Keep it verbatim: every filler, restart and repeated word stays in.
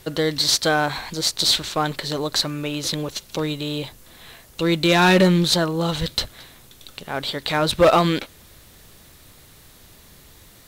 But they're just uh just just for fun because it looks amazing with three D three D items. I love it. Get out of here, cows. But um